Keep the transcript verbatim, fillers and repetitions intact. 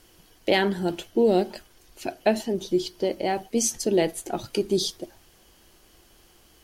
Bernhard Burg veröffentlichte er bis zuletzt auch Gedichte.